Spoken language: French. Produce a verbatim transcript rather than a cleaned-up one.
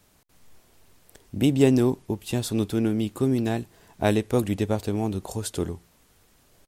Bibbiano obtient son autonomie communale à l'époque du département de Crostolo.